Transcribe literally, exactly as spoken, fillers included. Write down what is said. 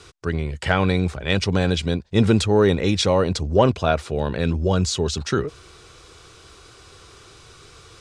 bringing accounting, financial management, inventory, and H R into one platform and one source of truth.